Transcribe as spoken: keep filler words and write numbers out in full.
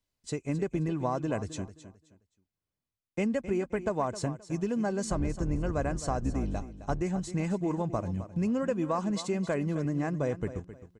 എന്റെ പിന്നിൽ വാതിലടച്ചു. എന്റെ പ്രിയപ്പെട്ട വാട്സൺ, ഇതിലും നല്ല സമയത്ത് നിങ്ങൾ വരാൻ സാധ്യതയില്ല, അദ്ദേഹം സ്നേഹപൂർവ്വം പറഞ്ഞു. നിങ്ങളുടെ വിവാഹനിശ്ചയം കഴിഞ്ഞുവെന്ന് ഞാൻ ഭയപ്പെട്ടു.